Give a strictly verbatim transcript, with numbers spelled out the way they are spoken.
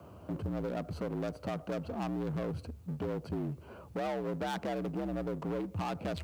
To another episode of Let's Talk Dubs. I'm your host, Bill T. Well, we're back at it again. Another great podcast